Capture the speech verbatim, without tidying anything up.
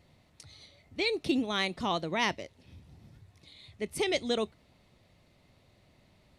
Then King Lion called the rabbit. The timid little